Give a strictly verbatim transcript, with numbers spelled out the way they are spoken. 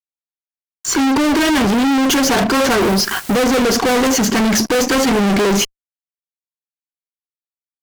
Se encuentran allí muchos sarcófagos, dos de los cuales están expuestos en la iglesia.